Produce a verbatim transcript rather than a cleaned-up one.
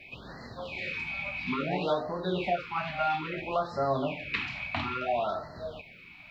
O material todo ele faz parte da manipulação, né?